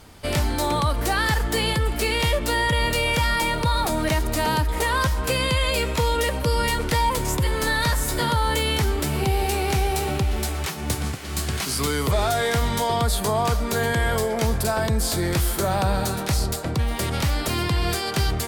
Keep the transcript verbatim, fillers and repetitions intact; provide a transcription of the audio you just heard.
Картинки перевіряємо в рядках крапки і публікуємо тексти на сторінки. Зливаємось в одне у танці фраз.